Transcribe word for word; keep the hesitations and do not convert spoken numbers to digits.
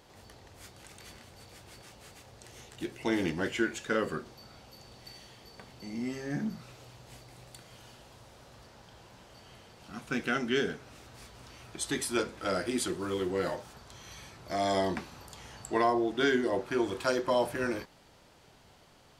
Get plenty, make sure it's covered. And I think I'm good. It sticks to that uh, adhesive really well. Um, what I will do, I'll peel the tape off here in it.